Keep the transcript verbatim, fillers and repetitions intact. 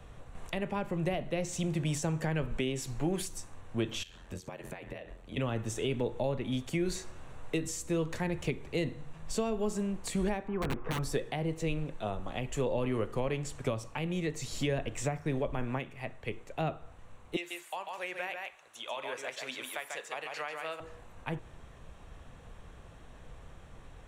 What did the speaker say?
And apart from that, there seemed to be some kind of bass boost, which, despite the fact that, you know, I disabled all the E Qs, it still kind of kicked in. So I wasn't too happy when it comes to editing uh, my actual audio recordings, because I needed to hear exactly what my mic had picked up. If, if on, on playback, playback the audio, the audio is actually affected, affected by the driver, driver I